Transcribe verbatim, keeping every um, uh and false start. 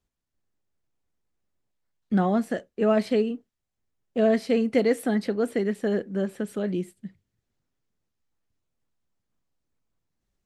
Nossa, eu achei, eu achei interessante, eu gostei dessa, dessa sua lista.